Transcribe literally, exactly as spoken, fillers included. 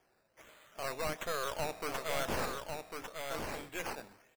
Uh, Riker offers us, offers us a condition